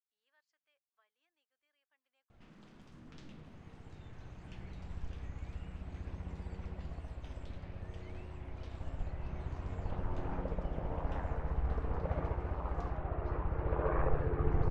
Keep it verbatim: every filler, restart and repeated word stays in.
ഈ വർഷത്തെ വലിയ നികുതി റീഫണ്ടിനെ